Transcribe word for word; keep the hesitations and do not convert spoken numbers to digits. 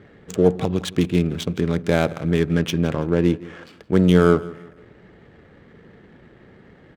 for public speaking or something like that. I may have mentioned that already. When you're